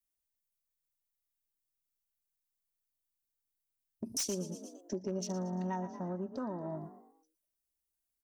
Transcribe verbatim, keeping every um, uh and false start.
Sí, ¿tú tienes algún helado favorito o...?